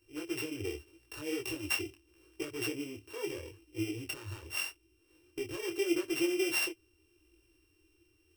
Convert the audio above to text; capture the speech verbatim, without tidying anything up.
Representative Tyler Township, representing Provo in the Utah House. Republican Representative